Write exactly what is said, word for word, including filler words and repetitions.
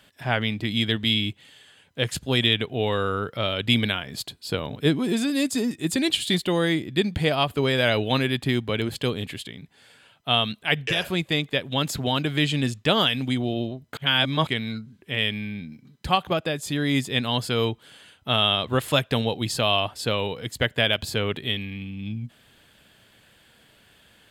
having to either be exploited or uh, demonized. So it was it's it's an interesting story. It didn't pay off the way that I wanted it to, but it was still interesting. Um, I yeah. definitely think that once WandaVision is done, we will kind of and and talk about that series and also uh, reflect on what we saw. So expect that episode in